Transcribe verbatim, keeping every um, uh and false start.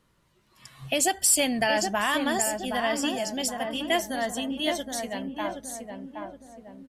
És absent de les Bahames i de les illes més petites de les Índies Occidentals.